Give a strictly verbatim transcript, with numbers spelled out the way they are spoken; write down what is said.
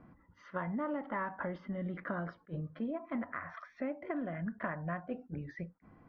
Swarnalata personally calls Pinky and asks her to learn Carnatic music.